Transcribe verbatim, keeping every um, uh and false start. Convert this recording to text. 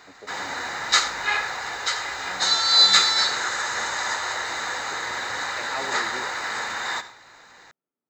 And how will they do it?